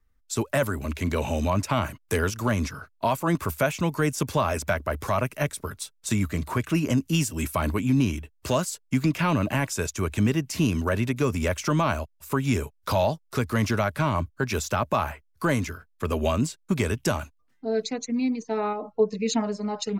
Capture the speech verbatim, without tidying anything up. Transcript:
so everyone can go home on time. There's Grainger, offering professional-grade supplies backed by product experts so you can quickly and easily find what you need. Plus, you can count on access to a committed team ready to go the extra mile for you. Call, click Grainger dot com, or just stop by. Grainger, for the ones who get it done. Ceea ce mie mi s-a potrivit și am rezonat cel